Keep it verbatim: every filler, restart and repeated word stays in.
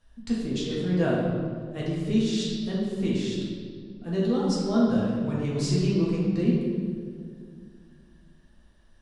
To fish every day, and he fished and fished, and at last one day, when he was sitting looking deep